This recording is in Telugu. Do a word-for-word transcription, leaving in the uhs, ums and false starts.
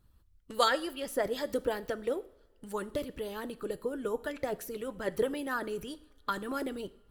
వాయువ్య సరిహద్దు ప్రాంతంలో ఒంటరి ప్రయాణీకులకు లోకల్ టాక్సీలు భద్రమేనా అనేది అనుమానమే.